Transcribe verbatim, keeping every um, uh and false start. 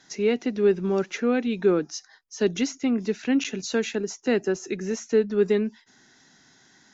associated with mortuary goods, suggesting differential social status existed within